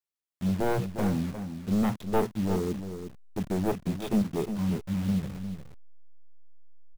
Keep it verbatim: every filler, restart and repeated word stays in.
and thereupon the matter of word with the written simply on it.